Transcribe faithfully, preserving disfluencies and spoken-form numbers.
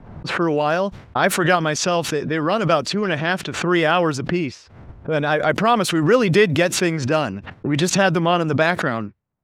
for a while. I forgot myself that they run about two and a half to three hours a piece. And I, I promise we really did get things done. We just had them on in the background.